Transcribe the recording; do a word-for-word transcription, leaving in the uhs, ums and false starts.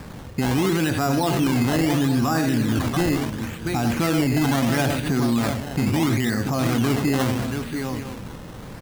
And even if I wasn't invited to speak, I'd certainly do my best to, uh, to be here, because I do feel